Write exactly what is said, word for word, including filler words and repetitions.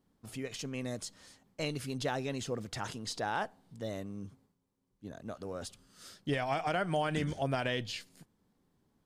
a few extra minutes, and if you can jag any sort of attacking stat, then, you know, not the worst. Yeah, I, I don't mind him on that edge